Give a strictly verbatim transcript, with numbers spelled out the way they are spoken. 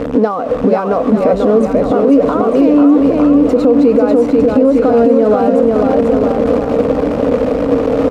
No, we are not professionals, but we are keen to talk to you guys, to hear what's going on in your lives, in your lives, in your lives.